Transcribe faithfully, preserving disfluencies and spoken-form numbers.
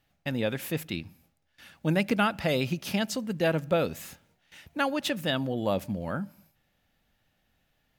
and the other fifty. When they could not pay, he canceled the debt of both. Now which of them will love more?"